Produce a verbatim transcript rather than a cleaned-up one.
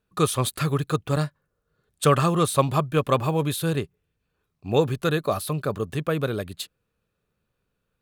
ସଂସ୍ଥାଗୁଡ଼ିକ ଦ୍ୱାରା ଚଢ଼ାଉର ସମ୍ଭାବ୍ୟ ପ୍ରଭାବ ବିଷୟରେ ମୋ ଭିତରେ ଏକ ଆଶଙ୍କା ବୃଦ୍ଧି ପାଇବାରେ ଲାଗିଛି।